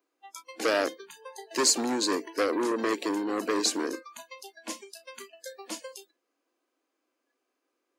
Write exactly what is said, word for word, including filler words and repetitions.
that this music that we were making in our basement